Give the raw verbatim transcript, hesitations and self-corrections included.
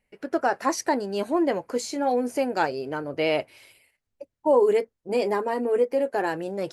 別府とか確かに日本でも屈指の温泉街なので、結構売れ、ね、名前も売れてるからみんな行